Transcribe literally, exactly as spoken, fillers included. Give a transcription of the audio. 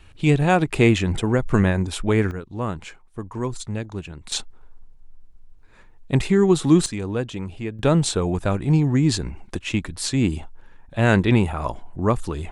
He had had occasion to reprimand this waiter at lunch for gross negligence. And here was Lucy alleging he had done so without any reason that she could see, and anyhow, roughly,